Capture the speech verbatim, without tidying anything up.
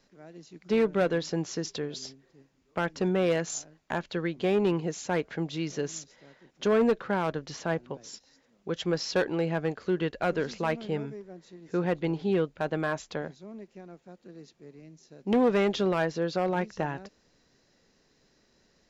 Dear brothers and sisters, Bartimaeus, after regaining his sight from Jesus, joined the crowd of disciples, which must certainly have included others like him, who had been healed by the Master. New evangelizers are like that.